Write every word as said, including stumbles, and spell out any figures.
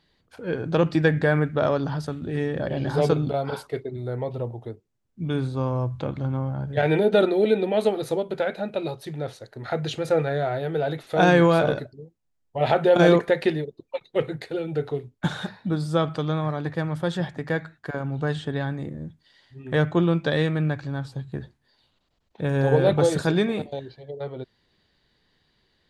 ضربت ايدك جامد بقى ولا حصل ايه يعني ظابط حصل؟ بقى مسكة المضرب وكده. بالظبط، الله ينور عليك. يعني نقدر نقول ان معظم الاصابات بتاعتها انت اللي هتصيب نفسك، محدش مثلا هي... هيعمل عليك فاول يكسرك ايوه الدماغ، ولا حد يعمل عليك ايوه تاكل يقطعك ولا الكلام ده كله. بالظبط، الله ينور عليك، هي ما فيهاش احتكاك مباشر يعني. مم. هي كله انت ايه منك لنفسك كده. طب آه والله بس كويس ان خليني. انا شغال هبل.